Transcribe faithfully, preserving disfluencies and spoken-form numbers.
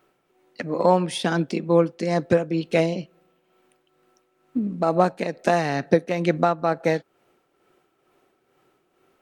जब ओम शांति बोलते हैं फिर अभी कहें बाबा कहता है, फिर कहेंगे बाबा कहता